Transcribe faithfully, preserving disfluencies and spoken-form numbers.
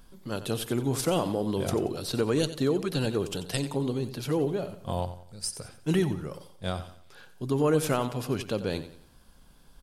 med att jag skulle gå fram om de ja. frågade. Så det var jättejobbigt den här gudstjänsten. Tänk om de inte frågar. Ja, just det. Men det gjorde de. Ja. Och då var det fram på första bänk.